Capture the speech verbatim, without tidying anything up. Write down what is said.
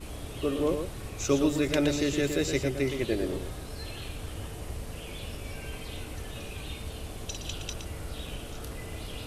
করব সবুজ যেখানে শেষ হয়েছে সেখান থেকে কেটে নেব।